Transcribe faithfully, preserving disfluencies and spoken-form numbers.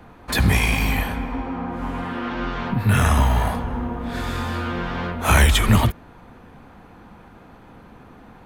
to me. No, I do not